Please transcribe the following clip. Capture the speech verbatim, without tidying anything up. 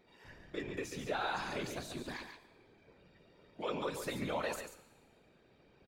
Bendecirá a esa ciudad. Cuando el Señor es